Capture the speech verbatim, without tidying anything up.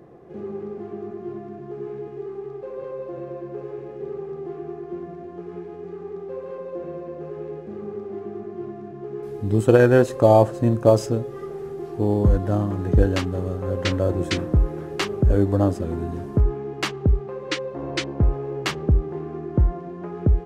दूसरा ये काफ सीन कस वो इदा लिखा जाता वा डंडा तुसीं ਇਹ भी बना सकते जी।